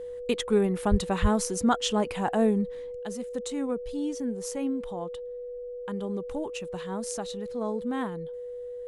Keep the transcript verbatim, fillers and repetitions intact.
It grew in front of a house as much like her own as if the two were peas in the same pod, and on the porch of the house sat a little old man.